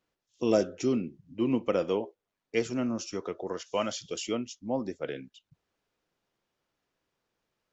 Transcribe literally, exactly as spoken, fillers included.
L'adjunt d'un operador és una noció que correspon a situacions molt diferents.